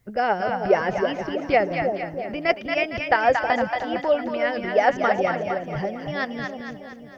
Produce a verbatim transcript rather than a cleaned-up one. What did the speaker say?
ಗ ಬ್ಯಾಸಗಿ ಸೂಟ್ಯಾಗ ದಿನಕ್ಕೆ ಎಂಟು ತಾಸ ತನ್ನ ಕೀಬೋರ್ಡ್ ಮ್ಯಾಲ ರಿಯಾಜ್ ಮಾಡ್ಯಾನ. ಧನ್ಯ ಅನ್ನಿಸ್ತು.